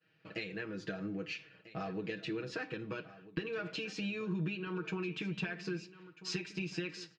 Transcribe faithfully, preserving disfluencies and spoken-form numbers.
A and M has done, which uh, we'll get to in a second. But then you have T C U, who beat number twenty-two Texas sixty-six